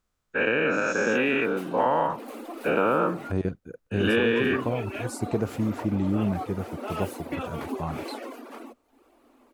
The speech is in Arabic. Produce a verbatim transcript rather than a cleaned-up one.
هي هي صلاة الإيقاع بتحس كده في في ليونة كده في التدفق بتاع الإيقاع نفسه.